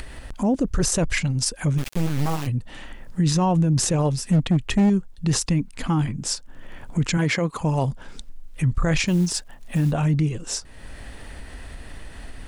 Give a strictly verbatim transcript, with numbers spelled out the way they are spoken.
All the perceptions of the human mind resolve themselves into two distinct kinds, which I shall call impressions and ideas.